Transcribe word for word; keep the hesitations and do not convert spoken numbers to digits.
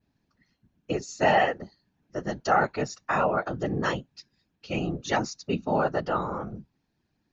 It said that the darkest hour of the night came just before the dawn.